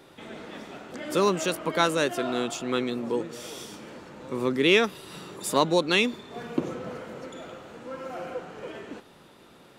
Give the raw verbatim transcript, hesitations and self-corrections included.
В целом сейчас показательный очень момент был в игре. Свободный.